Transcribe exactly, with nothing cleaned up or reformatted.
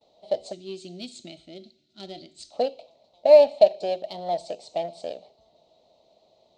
benefits of using this method are that it's quick, very effective and less expensive.